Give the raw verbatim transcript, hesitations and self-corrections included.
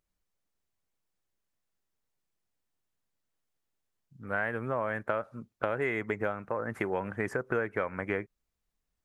Đấy đúng rồi, tớ tớ thì bình thường tôi chỉ uống thì sữa tươi kiểu mấy cái